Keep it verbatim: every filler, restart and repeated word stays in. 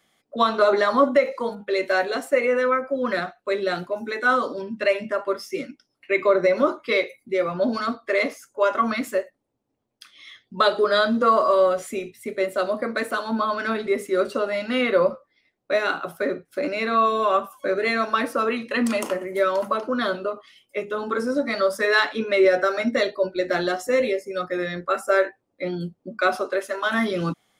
Cuando hablamos de completar la serie de vacunas, pues la han completado un treinta por ciento. Recordemos que llevamos unos tres, cuatro meses vacunando, oh, si, si pensamos que empezamos más o menos el dieciocho de enero, pues a, fe, fe, enero, a febrero, marzo, abril, tres meses que llevamos vacunando. Esto es un proceso que no se da inmediatamente al completar la serie, sino que deben pasar en un caso tres semanas y en otro